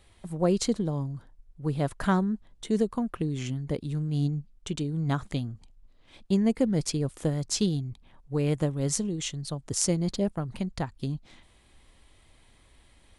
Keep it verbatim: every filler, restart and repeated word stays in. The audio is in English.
I've waited long. We have come to the conclusion that you mean to do nothing. In the Committee of thirteen, where the resolutions of the Senator from Kentucky